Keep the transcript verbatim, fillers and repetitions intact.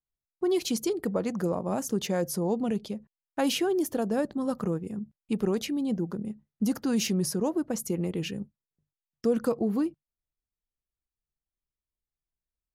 У них частенько болит голова, случаются обмороки, а еще они страдают малокровием и прочими недугами, диктующими суровый постельный режим. Только, увы,